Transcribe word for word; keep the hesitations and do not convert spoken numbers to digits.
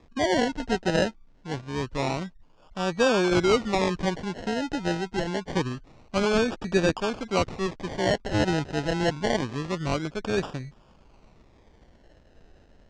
No, in particular, was the reply, although it is my intention soon to visit the Emerald City, on a road to give a course of lectures to share the evidences and advantages of magnification.